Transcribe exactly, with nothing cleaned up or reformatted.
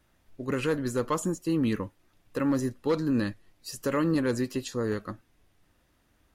угрожает безопасности и миру, тормозит подлинное, всестороннее развитие человека.